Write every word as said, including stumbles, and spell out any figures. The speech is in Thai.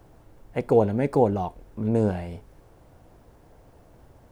ไอ้โกรธนะไม่โกรธหรอกมันเหนื่อย